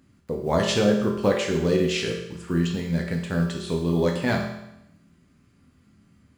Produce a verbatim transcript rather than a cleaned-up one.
But why should I perplex your ladyship with reasoning that can turn to so little account?